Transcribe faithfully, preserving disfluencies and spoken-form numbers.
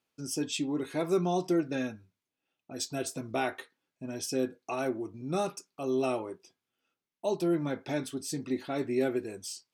and said she would have them altered then. I snatched them back, and I said I would not allow it. Altering my pants would simply hide the evidence.